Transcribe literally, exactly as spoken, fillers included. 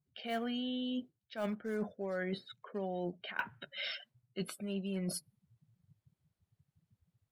Kelly Jumper Horse Crawl Cap. It's navy and